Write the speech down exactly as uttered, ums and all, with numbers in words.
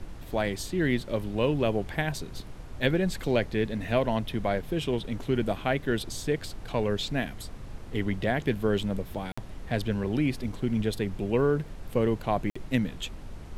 fly a series of low-level passes. Evidence collected and held onto by officials included the hiker's six color snaps. A redacted version of the file has been released, including just a blurred, photocopied image.